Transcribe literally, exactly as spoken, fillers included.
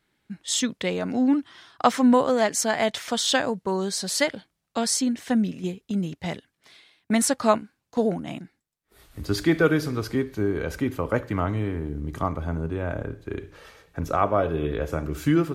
syv dage om ugen, og formåede altså at forsørge både sig selv og sin familie i Nepal. Men så kom coronaen. Så skete der det, som der skete, er sket for rigtig mange migranter hernede, det er, at hans arbejde, altså han blev fyret fra